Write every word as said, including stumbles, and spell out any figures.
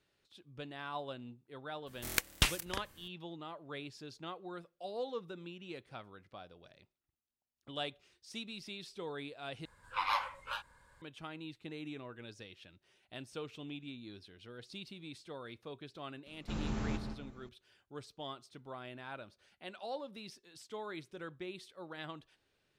banal and irrelevant, but not evil, not racist, not worth all of the media coverage, by the way. Like C B C's story, uh, his a Chinese-Canadian organization and social media users, or a C T V story focused on an anti-gay racism group's response to Bryan Adams. And all of these stories that are based around